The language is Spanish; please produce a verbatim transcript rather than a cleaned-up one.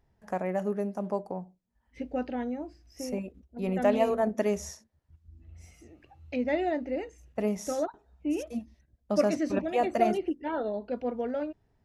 carreras duren tan poco. Sí, cuatro años, sí. Sí, y Aquí en Italia también. duran tres. ¿En Italia eran tres? tres. ¿Todas? ¿Sí? Sí, o sea, Porque se supone que psicología está tres. unificado, que por Boloña